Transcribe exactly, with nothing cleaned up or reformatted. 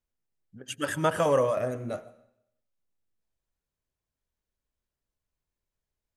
مش مخمخة وروقان، لا.